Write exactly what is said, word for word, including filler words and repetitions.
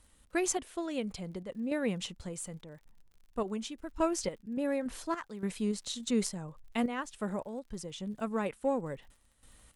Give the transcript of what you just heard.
Grace had fully intended that Miriam should play center, but when she proposed it, Miriam flatly refused to do so and asked for her old position of right forward.